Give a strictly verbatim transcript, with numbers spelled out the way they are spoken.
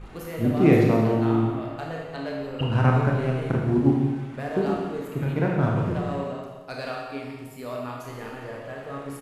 Itu ya selalu mengharapkan yang terburuk. Kira-kira kenapa?